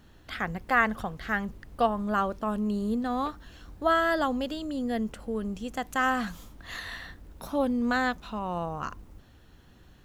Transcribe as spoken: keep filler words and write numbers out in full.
สถานการณ์ของทางกองเราตอนนี้เนาะว่าเราไม่ได้มีเงินทุนที่จะจ้างคนมากพอ